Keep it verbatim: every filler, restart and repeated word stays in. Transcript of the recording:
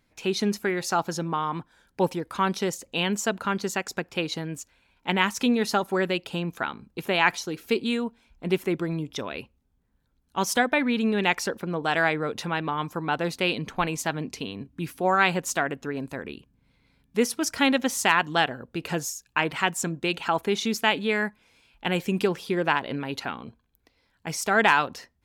expectations for yourself as a mom, both your conscious and subconscious expectations, and asking yourself where they came from, if they actually fit you, and if they bring you joy. I'll start by reading you an excerpt from the letter I wrote to my mom for Mother's Day in twenty seventeen, before I had started three and thirty. This was kind of a sad letter because I'd had some big health issues that year, and I think you'll hear that in my tone. I start out,